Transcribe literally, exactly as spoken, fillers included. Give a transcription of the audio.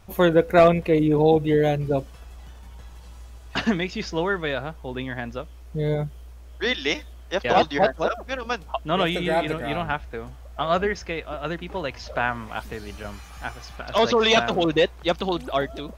for the crown kay, you hold your hands up. It makes you slower by huh? holding your hands up. Yeah. Really? You have yeah. to hold your what, hands what? up? No, no, you, you, you, don't, you don't have to. On others, kay, other people like spam after they jump. After sp oh, so you have to hold it? You have to hold R two?